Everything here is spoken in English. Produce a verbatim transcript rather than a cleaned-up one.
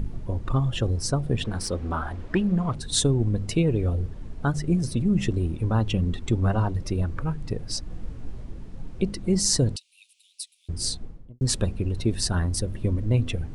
or partial selfishness of man be not so material as is usually imagined to morality and practice, it is certainly of consequence in the speculative science of human nature.